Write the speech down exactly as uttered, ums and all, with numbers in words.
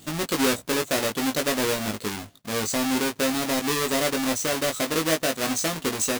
همت بیا خپل فعالیتونو ته ډډه ورکوي. د سامي روغ په وینا د عدلیې وزارت د مرستیال دا خبرې ده په افغانستان کې د